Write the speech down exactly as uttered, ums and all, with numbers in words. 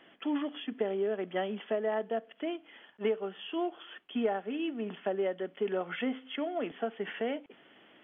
toujours supérieure, eh bien, il fallait adapter les ressources qui arrivent, il fallait adapter leur gestion, et ça, c'est fait.